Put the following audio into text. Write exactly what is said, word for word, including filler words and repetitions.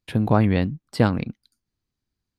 陈官元将领。